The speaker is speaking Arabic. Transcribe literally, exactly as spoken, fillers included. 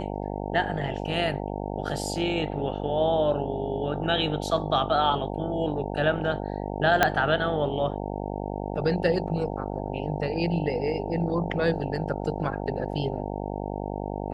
لا انا هلكان وخسيت وحوار ودماغي بتصدع بقى على طول والكلام ده. لا لا تعبان قوي والله. طب انت ايه طموحك؟ يعني انت ايه ال ايه الورك لايف اللي انت بتطمح تبقى فيها؟